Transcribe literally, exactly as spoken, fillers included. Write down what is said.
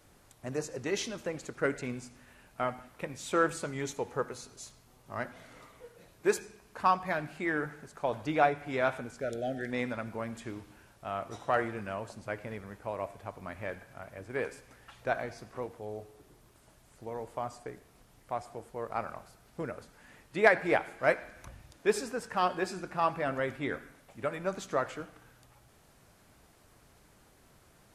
And this addition of things to proteins uh, can serve some useful purposes. All right? This compound here is called D I P F, and it's got a longer name than I'm going to uh, require you to know, since I can't even recall it off the top of my head uh, as it is. Diisopropyl fluorophosphate, phosphofluor, I don't know. Who knows? D I P F, right? This is, this com this is the compound right here. You don't need to know the structure.